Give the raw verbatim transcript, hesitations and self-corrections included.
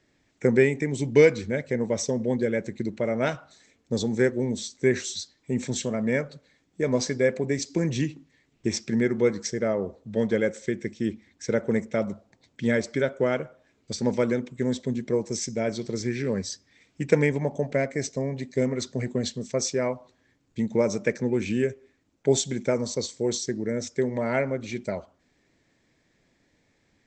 Também temos o B U D, né, que é a inovação bonde elétrico aqui do Paraná. Nós vamos ver alguns trechos em funcionamento e a nossa ideia é poder expandir esse primeiro B U D, que será o bonde elétrico feito aqui, que será conectado Pinhais, Piraquara. Nós estamos avaliando por que não expandir para outras cidades, outras regiões. E também vamos acompanhar a questão de câmeras com reconhecimento facial, vinculadas à tecnologia, possibilitar nossas forças de segurança ter uma arma digital.